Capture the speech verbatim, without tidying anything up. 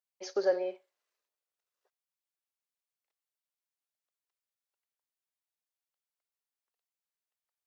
Scusami.